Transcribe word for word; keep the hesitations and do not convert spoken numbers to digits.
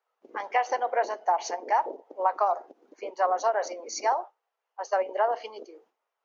En cas de no presentar-se'n cap, l'acord, fins aleshores inicial, esdevindrà definitiu.